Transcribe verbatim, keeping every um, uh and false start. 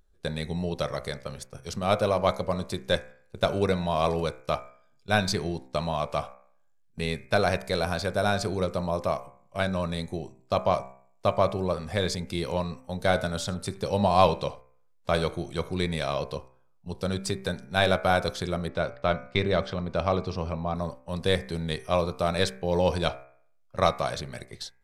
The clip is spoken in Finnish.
sitten niin kuin muuta rakentamista. Jos me ajatellaan vaikkapa nyt sitten tätä Uudenmaan-aluetta, Länsi-Uuttamaata, niin tällä hetkellähän sieltä Länsi-Uudeltamaalta ainoa niin kuin tapa, tapa tulla Helsinkiin on, on käytännössä nyt sitten oma auto tai joku, joku linja-auto. Mutta nyt sitten näillä päätöksillä mitä, tai kirjauksilla, mitä hallitusohjelmaan on, on tehty, niin aloitetaan Espoo-Lohja rata esimerkiksi.